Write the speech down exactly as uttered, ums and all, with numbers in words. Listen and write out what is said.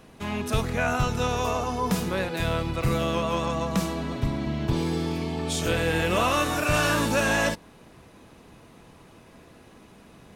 To caldo me ne andrò, cielo grande.